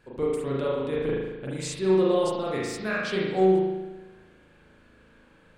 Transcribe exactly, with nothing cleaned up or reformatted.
or booked for a double dip, and you steal the last nugget, snatching all